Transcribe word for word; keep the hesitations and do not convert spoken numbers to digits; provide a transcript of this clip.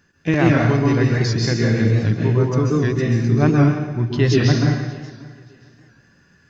Ea Albondi fisikariaren aipu batzuk egiten ditudala wikiesanak.